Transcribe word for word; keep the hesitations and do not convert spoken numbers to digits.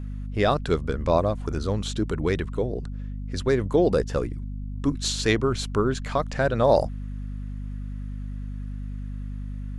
He ought to have been bought off with his own stupid weight of gold. His weight of gold, I tell you. Boots, saber, spurs, cocked hat and all.